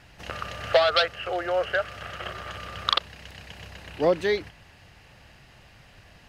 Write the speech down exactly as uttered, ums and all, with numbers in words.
Five eight's all yours, yeah? Roger.